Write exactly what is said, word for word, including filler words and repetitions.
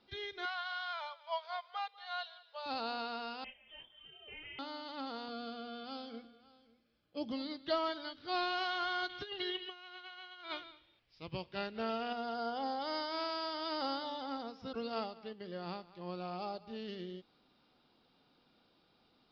دينا محمد الفا وقل قال خاتم ما سبقنا سر الحق بالحق والهادي